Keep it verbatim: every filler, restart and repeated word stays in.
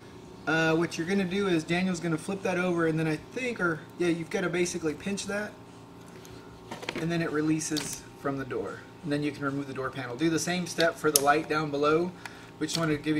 Uh, what you're going to do is Daniel's going to flip that over, and then I think, or yeah, you've got to basically pinch that, and then it releases from the door. And then you can remove the door panel. Do the same step for the light down below. We just wanted to give you